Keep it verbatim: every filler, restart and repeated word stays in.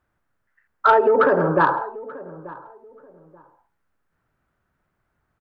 啊，有可能的，有可能的。